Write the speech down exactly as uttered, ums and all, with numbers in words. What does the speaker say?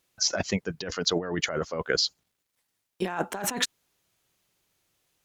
I think the difference of where we try to focus. Yeah, that's actually